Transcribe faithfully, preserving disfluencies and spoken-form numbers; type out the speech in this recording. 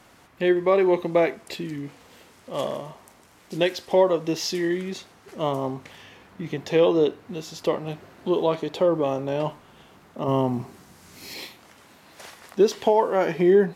Hey everybody, welcome back to uh, the next part of this series. Um, you can tell that this is starting to look like a turbine now. Um, this part right here